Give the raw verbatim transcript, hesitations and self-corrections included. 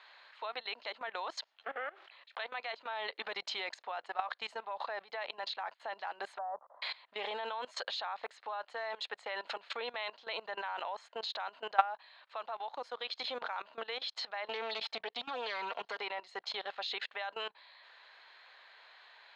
Bevor wir legen gleich mal los. Mhm. Sprechen wir gleich mal über die Tierexporte. War auch diese Woche wieder in den Schlagzeilen landesweit. Wir erinnern uns, Schafexporte, im Speziellen von Fremantle in den Nahen Osten, standen da vor ein paar Wochen so richtig im Rampenlicht, weil nämlich die Bedingungen, unter denen diese Tiere verschifft werden,